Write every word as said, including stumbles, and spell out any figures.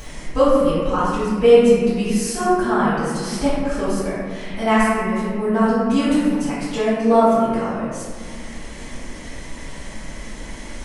Both the impostors begged him to be so kind as to step closer and ask them if it were not a beautiful texture and lovely colors.